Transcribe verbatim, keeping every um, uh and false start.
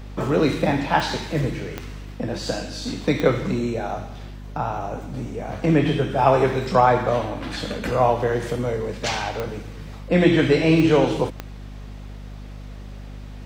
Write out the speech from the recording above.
really fantastic imagery, in a sense. You think of the uh, uh, the uh, image of the Valley of the Dry Bones. Right? We're all very familiar with that. Or the image of the angels before